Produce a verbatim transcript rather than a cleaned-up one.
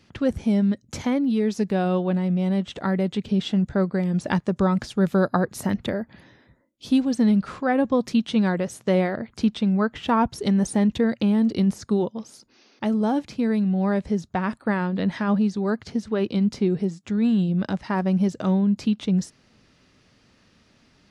with him ten years ago when I managed art education programs at the Bronx River Art Center. He was an incredible teaching artist there, teaching workshops in the center and in schools. I loved hearing more of his background and how he's worked his way into his dream of having his own teaching.